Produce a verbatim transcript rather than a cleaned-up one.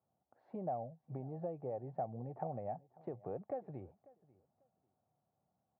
चीनआव बेनि जायगायारि जामुंनि थावनाया जोबोद गाज्रि।